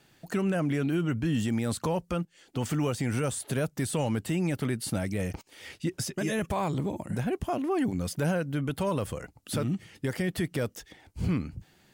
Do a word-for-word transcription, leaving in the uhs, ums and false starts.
åker de nämligen ur bygemenskapen. De förlorar sin rösträtt i Sametinget och lite såna här grejer. Men är det på allvar? Det här är på allvar, Jonas. Det här du betalar för. Så mm. att jag kan ju tycka att hmm,